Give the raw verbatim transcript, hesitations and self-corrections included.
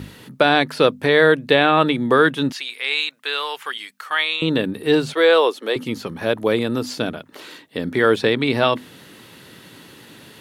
backs a pared-down emergency aid bill for Ukraine, and Israel is making some headway in the Senate. N P R's Amy Held.